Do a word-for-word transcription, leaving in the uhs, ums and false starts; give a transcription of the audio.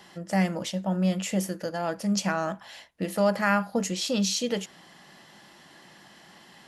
在某些方面确实得到了增强，比如说他获取信息的